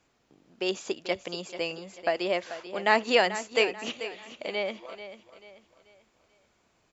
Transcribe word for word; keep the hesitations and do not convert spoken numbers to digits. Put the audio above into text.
basic Japanese things, but they have unagi on stick, and then